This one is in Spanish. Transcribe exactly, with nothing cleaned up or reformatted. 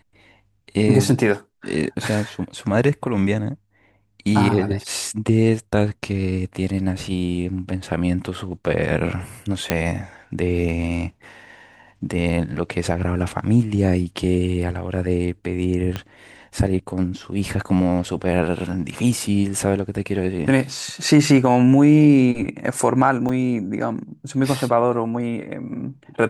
¿En qué Es, sentido? eh, o sea, su, su madre es colombiana y Ah, vale. es de estas que tienen así un pensamiento súper, no sé, de, de lo que es sagrado a la familia y que a la hora de pedir salir con su hija es como súper difícil, ¿sabes lo que te quiero decir? Tiene- Sí, sí, como muy eh, formal, muy, digamos, es muy conservador o muy em,